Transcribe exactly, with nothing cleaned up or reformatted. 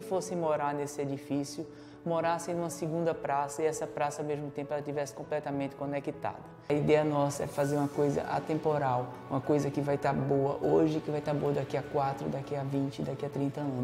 fossem morar nesse edifício, morassem numa segunda praça e essa praça ao mesmo tempo ela estivesse completamente conectada. A ideia nossa é fazer uma coisa atemporal, uma coisa que vai estar boa hoje, que vai estar boa daqui a quatro, daqui a vinte, daqui a trinta anos.